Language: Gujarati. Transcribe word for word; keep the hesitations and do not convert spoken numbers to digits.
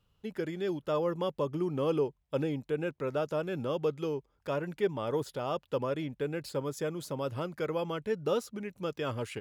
મહેરબાની કરીને ઉતાવળમાં પગલું ન લો અને ઈન્ટરનેટ પ્રદાતાને ન બદલો, કારણ કે મારો સ્ટાફ તમારી ઈન્ટરનેટ સમસ્યાનું સમાધાન કરવા માટે દસ મિનિટમાં ત્યાં હશે.